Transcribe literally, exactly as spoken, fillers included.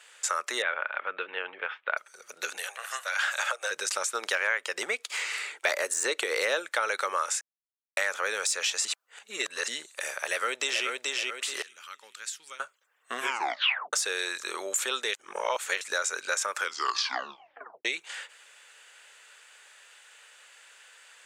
santé avant de devenir universitaire, avant de devenir universitaire, avant de se lancer dans une carrière académique, ben, elle disait qu'elle, quand elle a commencé, elle travaillait dans un C H S I, et de la vie, elle avait un D G, un D G, puis elle le rencontrait souvent. Mmh. C'est, au fil des mois, fait de la, de la centralisation. Et